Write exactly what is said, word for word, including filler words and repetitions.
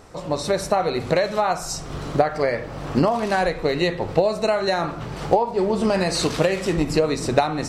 Smo sve stavili pred vas, dakle, novinare koje lijepo pozdravljam. Ovdje uz mene su predsjednici ovih sedamnaest